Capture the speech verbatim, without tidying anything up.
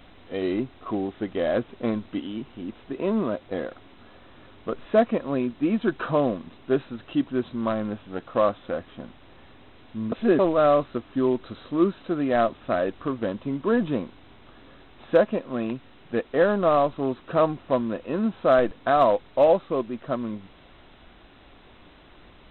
A, cools the gas, and B, heats the inlet air. But secondly, these are cones. This is, keep this in mind, this is a cross-section. This allows the fuel to sluice to the outside, preventing bridging. Secondly, the air nozzles come from the inside out, also becoming